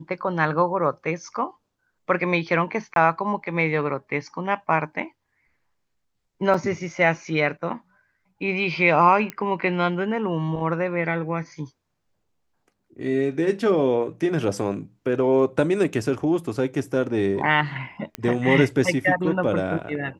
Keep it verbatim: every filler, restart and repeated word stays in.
con algo grotesco, porque me dijeron que estaba como que medio grotesco una parte. No sé si sea cierto. Y dije, ay, como que no ando en el humor de ver algo así. Eh, de hecho, tienes razón, pero también hay que ser justos, hay que estar de, Ah, de humor hay que darle específico una para, oportunidad.